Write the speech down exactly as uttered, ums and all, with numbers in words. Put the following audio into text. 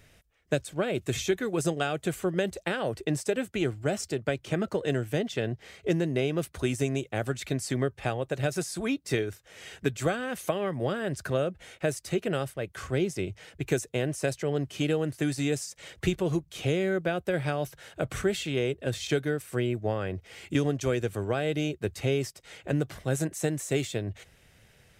That's right, the sugar was allowed to ferment out instead of be arrested by chemical intervention in the name of pleasing the average consumer palate that has a sweet tooth. The Dry Farm Wines Club has taken off like crazy because ancestral and keto enthusiasts, people who care about their health, appreciate a sugar-free wine. You'll enjoy the variety, the taste, and the pleasant sensation.